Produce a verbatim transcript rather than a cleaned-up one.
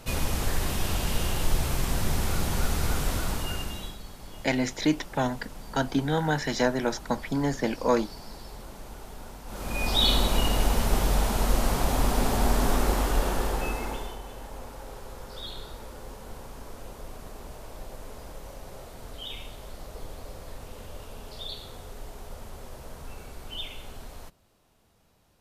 El street punk continúa más allá de los confines del hoy.